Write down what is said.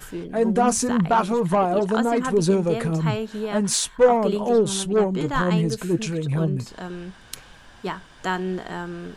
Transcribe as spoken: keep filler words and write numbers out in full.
And thus in battle vile the knight was overcome, and spawn all swarmed upon his glittering helmet. Ähm, ja, dann ähm,